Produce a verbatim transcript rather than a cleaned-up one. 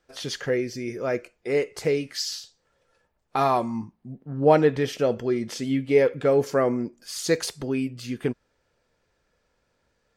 It's just crazy. Like, it takes um one additional bleed. So you get go from six bleeds you can